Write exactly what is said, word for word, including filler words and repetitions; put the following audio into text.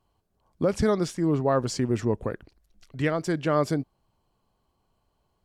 Let's hit on the Steelers wide receivers real quick. Deontay Johnson,